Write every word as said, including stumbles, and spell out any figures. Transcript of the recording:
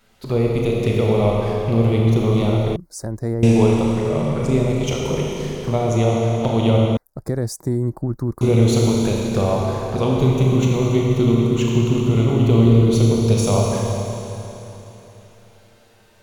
oda építették, ahol a norvég mitológiának szenthelyei voltak, az ilyenek, és akkor egy kvázi, ahogy a, a keresztény kultúrkör erőszakot tett az autentikus norvég mitológikus kultúrkörön, úgy, ahogy erőszakot tesz a